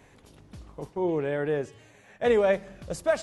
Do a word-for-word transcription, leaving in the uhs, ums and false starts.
Oh, there it is. Anyway, especially